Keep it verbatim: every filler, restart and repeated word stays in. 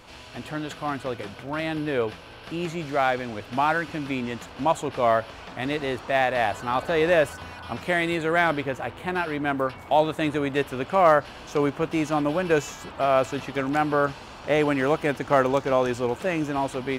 and turn this car into like a brand new, easy driving with modern convenience muscle car, and it is badass. And I'll tell you this, I'm carrying these around because I cannot remember all the things that we did to the car, so we put these on the windows uh, so that you can remember, A, when you're looking at the car to look at all these little things, and also B,